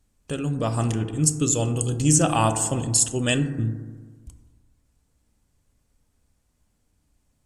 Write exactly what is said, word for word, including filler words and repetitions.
Die Darstellung behandelt insbesondere diese Art von Instrumenten.